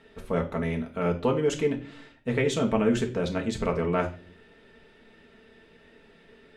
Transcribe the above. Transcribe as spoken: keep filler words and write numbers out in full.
jotka niin, ö, toimi myöskin ehkä isoimpana yksittäisenä inspiraation lähteenä